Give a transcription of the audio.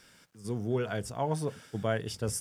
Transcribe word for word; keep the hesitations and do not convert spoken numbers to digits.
sowohl als auch, wobei ich das